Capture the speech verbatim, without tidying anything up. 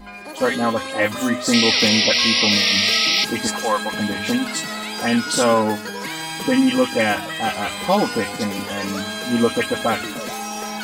right now, like every single thing that people need is in horrible conditions. And so then you look at, at, at politics and, and you look at the fact that